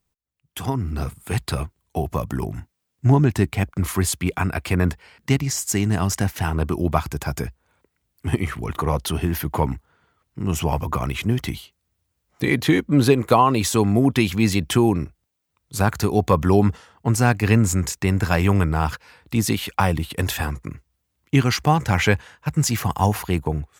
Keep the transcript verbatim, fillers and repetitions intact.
»Donnerwetter, Opa Bloom«, murmelte Captain Frisbee anerkennend, der die Szene aus der Ferne beobachtet hatte. »Ich wollte gerade zur Hilfe kommen. Das war aber gar nicht nötig.« »Die Typen sind gar nicht so mutig, wie sie tun«, sagte Opa Bloom und sah grinsend den drei Jungen nach, die sich eilig entfernten. Ihre Sporttasche hatten sie vor Aufregung